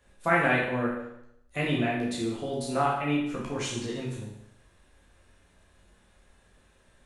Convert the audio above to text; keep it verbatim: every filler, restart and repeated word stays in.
Finite, or any magnitude, holds not any proportion to infinite.